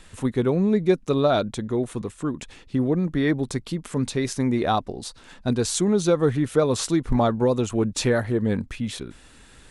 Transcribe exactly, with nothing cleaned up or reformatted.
If we could only get the lad to go for the fruit, he wouldn't be able to keep from tasting the apples, and as soon as ever he fell asleep my brothers would tear him in pieces.